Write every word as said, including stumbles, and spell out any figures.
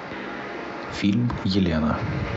фильм елена